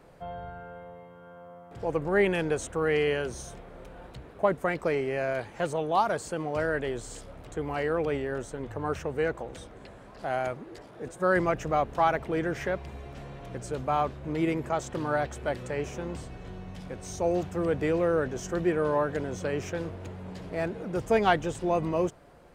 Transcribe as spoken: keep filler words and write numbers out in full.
Well, the marine industry is, quite frankly, uh, has a lot of similarities to my early years in commercial vehicles. Uh, it's very much about product leadership. It's about meeting customer expectations. It's sold through a dealer or distributor organization. And the thing I just love most